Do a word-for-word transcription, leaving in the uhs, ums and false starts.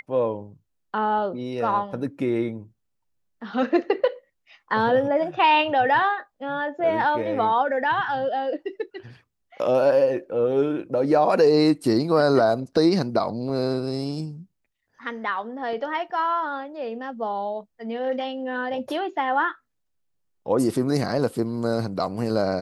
Vâng. Ờ Nghe à, Thám còn Tử Kiên. ờ Lê Tấn Khang đồ đó, ờ, xe ôm đi Ok. bộ đồ đó. Ừ ừ. ờ, ừ, đổi gió đi, chuyển qua làm tí hành động ờ, đi. Hành động thì tôi thấy có ờ, cái gì Marvel hình như đang ờ, đang chiếu hay sao á. Ủa gì phim Lý Hải là phim ờ, hành động hay là